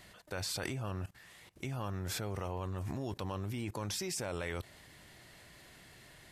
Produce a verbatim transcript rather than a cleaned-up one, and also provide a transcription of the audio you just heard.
tässä ihan, ihan seuraavan muutaman viikon sisällä,